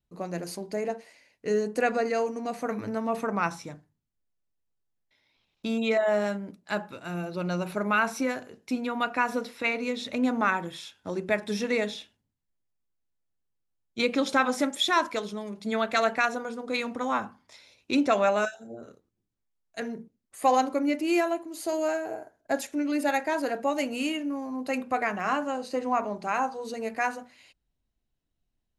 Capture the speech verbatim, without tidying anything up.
quando era solteira, eh, trabalhou numa, farm- numa farmácia. E ah, a, a dona da farmácia tinha uma casa de férias em Amares, ali perto do Gerês. E aquilo estava sempre fechado, que eles não tinham aquela casa, mas nunca iam para lá. Então ela, hum, falando com a minha tia, ela começou a, a disponibilizar a casa. Olha, podem ir, não, não têm que pagar nada, estejam à vontade, usem a casa.